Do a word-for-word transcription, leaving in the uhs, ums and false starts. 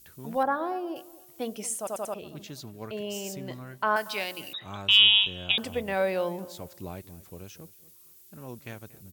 to? What I think is so key which is work in similar our journey, as the entrepreneurial soft light in Photoshop, and we'll give it